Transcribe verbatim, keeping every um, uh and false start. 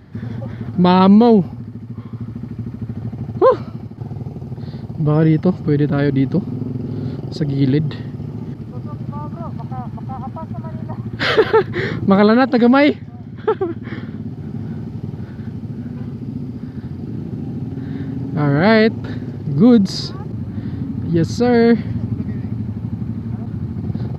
Mamaw. Huh. Baka dito, pwede tayo dito sa gilid. Makalanat na gamay. Alright, goods. Yes sir.